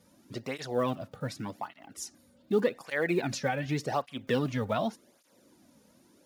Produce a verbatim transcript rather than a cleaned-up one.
In today's world of personal finance, you'll get clarity on strategies to help you build your wealth